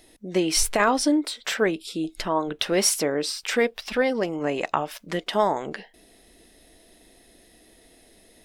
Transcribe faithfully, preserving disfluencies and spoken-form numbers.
These thousand tricky tongue twisters trip thrillingly off the tongue.